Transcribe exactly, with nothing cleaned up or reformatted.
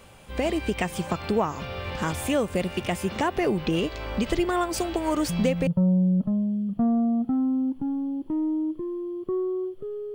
Verifikasi faktual. Hasil verifikasi K P U D diterima langsung pengurus D P